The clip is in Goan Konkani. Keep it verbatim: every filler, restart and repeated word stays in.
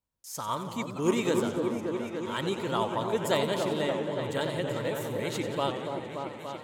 सामकी बरी गजाल! आनीक रावपाकच जायनाशिल्लें म्हज्यान हे धडे फुडें शिकपाक.